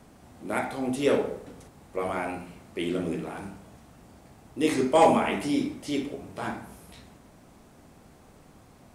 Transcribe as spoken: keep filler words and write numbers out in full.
นักท่องเที่ยวประมาณปีละหมื่นล้านนี่คือเป้าหมายที่ที่ผมตั้ง